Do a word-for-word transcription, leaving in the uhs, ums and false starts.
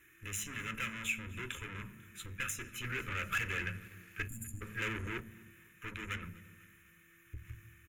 Des signes d'intervention d'autres mains sont perceptibles dans la prédelle, petit Lauro Podovano.